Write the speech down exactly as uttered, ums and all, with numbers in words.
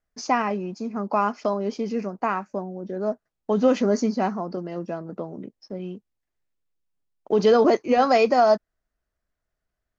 下雨，经常刮风，尤其这种大风，我觉得我做什么兴趣爱好都没有这样的动力，所以我觉得我会人为的